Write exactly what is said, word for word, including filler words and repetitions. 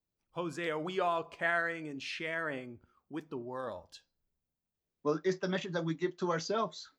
Jose, are we all carrying and sharing with the world? Well, it's the message that we give to ourselves.